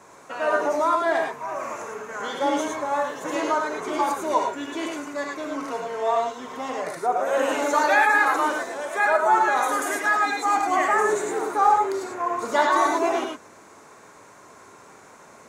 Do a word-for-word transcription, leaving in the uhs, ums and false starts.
Mamy! Widzisz, widzisz, mamy ci masło. Widzisz, jak temu to było, a nie teraz. Zabrać! Zabrać!